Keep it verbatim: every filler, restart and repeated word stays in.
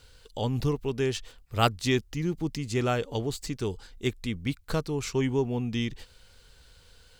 অন্ধ্রপ্রদেশ রাজ্যের তিরুপতি জেলায় অবস্থিত একটি বিখ্যাত শৈব মন্দির।